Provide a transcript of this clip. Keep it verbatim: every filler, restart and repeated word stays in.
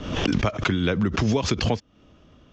que la, le pouvoir se transforme